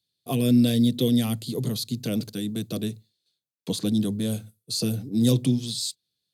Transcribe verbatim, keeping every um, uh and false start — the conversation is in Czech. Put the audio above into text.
ale není to nějaký obrovský trend, který by tady v poslední době se měl tu